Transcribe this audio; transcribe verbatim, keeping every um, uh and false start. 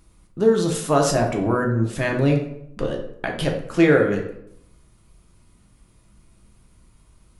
There was a fuss afterward in the family, but I kept clear of it.